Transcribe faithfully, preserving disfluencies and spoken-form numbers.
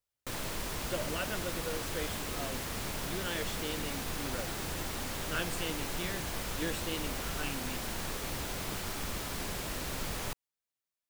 So a lot of times I'll give an illustration of you and I are standing in the road. And I'm standing here, you're standing behind me.